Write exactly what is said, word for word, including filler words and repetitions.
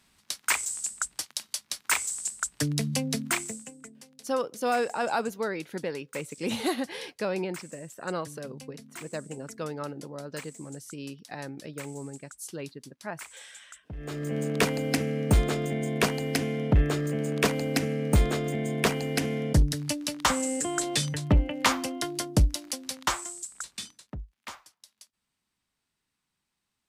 So, so I, I was worried for Billy, basically, going into this, and also with, with everything that's going on in the world. I didn't want to see um, a young woman get slated in the press.